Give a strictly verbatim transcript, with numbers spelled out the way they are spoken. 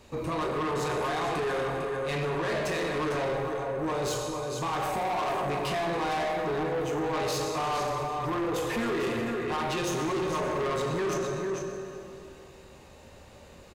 the pellet grills that were out there, and the Rectech grill was, was by far the Cadillac, the Rolls Royce of grills, period, not just wood pellet grills. And here's